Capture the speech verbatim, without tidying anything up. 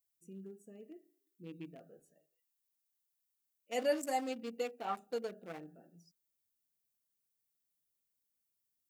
single-sided, maybe double-sided. Errors I may detect after the trial balance.